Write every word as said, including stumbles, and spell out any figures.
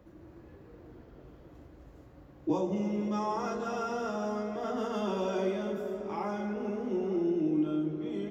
وهم على ما يفعلون